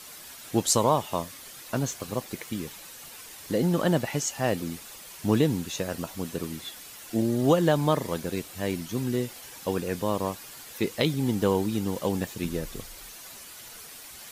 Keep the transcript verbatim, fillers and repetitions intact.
وبصراحة أنا استغربت كثير، لأنه أنا بحس حالي ملم بشعر محمود درويش، ولا مرة قريت هاي الجملة أو العبارة في أي من دواوينه أو نثرياته.